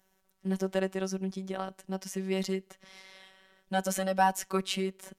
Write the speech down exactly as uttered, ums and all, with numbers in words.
Na to tady ty rozhodnutí dělat, na to si věřit, na to se nebát skočit